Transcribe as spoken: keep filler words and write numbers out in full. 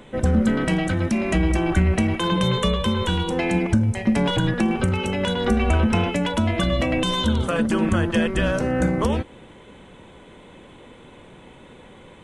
Fatuma Dada.